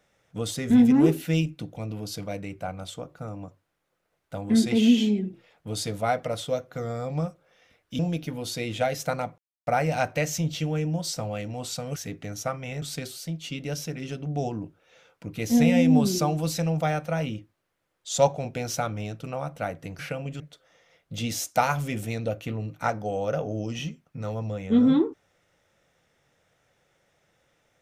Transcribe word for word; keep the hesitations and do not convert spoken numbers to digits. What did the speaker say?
Você vive no Uhum. efeito quando você vai deitar na sua cama. Então você, Entendi. ch- você vai para sua cama e assume que você já está na praia até sentir uma emoção. A emoção é o seu pensamento, o sexto sentido e a cereja do bolo. Porque sem a emoção Hum. você não vai atrair. Só com o pensamento não atrai. Tem que chamar de, de estar vivendo aquilo agora, hoje, não amanhã. Uhum.